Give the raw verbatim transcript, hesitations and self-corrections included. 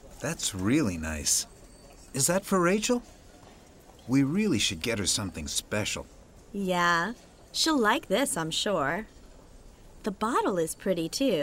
That's really nice. Is that for Rachel? We really should get her something special. Yeah, she'll like this, I'm sure. The bottle is pretty, too.